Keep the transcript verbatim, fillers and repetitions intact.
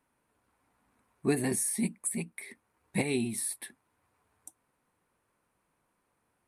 With a thick, thick paste.